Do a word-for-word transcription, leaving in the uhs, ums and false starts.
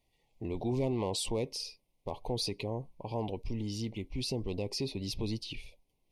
Le Gouvernement souhaite, par conséquent, rendre plus lisible et plus simple d'accès ce dispositif.